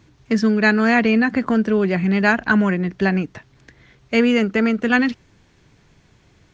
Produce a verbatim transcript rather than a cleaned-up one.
es un grano de arena que contribuye a generar amor en el planeta. Evidentemente la energía